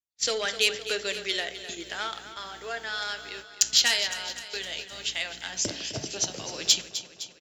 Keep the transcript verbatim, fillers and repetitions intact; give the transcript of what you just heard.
So one day people gonna be like, eh tak, ah, don't want ah, shy ah, people like you know shy on us because of our achievement.